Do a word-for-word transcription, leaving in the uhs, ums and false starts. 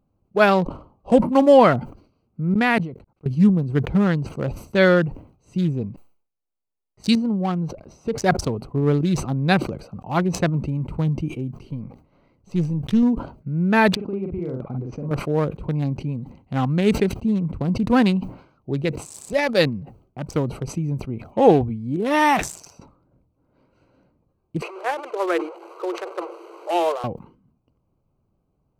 Well, hope no more. Magic for Humans returns for a third season. Season one's six episodes were released on Netflix on August seventeenth, twenty eighteen. Season two magically appeared on December fourth, twenty nineteen. And on May fifteenth, twenty twenty, we get seven episodes for Season three. Oh, yes! If you haven't already, go check them all out.